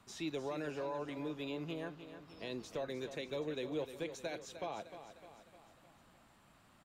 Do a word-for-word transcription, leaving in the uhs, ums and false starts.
See, the runners are already moving in here and starting to take over. They will fix that spot.